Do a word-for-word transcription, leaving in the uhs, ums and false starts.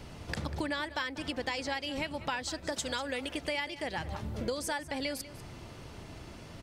अब कुणाल पांडे की बताई जा रही है वो पार्षद का चुनाव लड़ने की तैयारी कर रहा था। दो साल पहले उस